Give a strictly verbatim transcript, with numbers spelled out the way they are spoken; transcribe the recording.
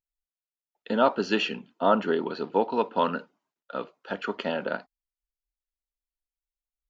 In opposition, Andre was a vocal opponent of Petro-Canada.